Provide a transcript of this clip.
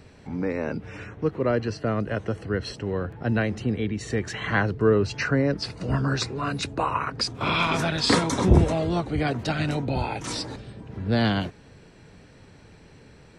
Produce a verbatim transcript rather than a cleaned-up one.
Man, look what I just found at the thrift store. A nineteen eighty-six Hasbro's Transformers lunchbox. Oh, that is so cool. Oh, look, we got Dinobots. That